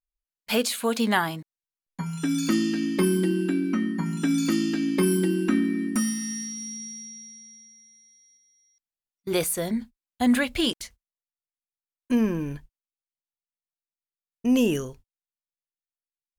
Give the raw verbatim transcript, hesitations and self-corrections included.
Page forty-nine. Listen and repeat. N. Neil.